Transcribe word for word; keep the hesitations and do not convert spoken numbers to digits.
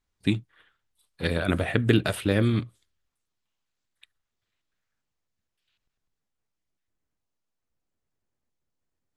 دي آه، انا بحب الافلام.